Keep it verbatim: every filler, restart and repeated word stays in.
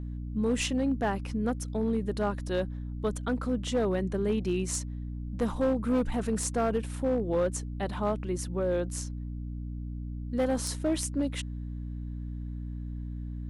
motioning back not only the doctor, but Uncle Joe and the ladies, the whole group having started forward at Hartley's words. "Let us first make sure